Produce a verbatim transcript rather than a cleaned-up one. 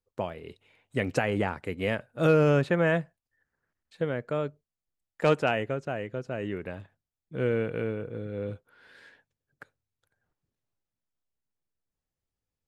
ปล่อยอย่างใจอยากอย่างเงี้ยเออใช่ไหมใช่ไหมก็เข้าใจเข้าใจเข้าใจอยู่นะเออเออเออ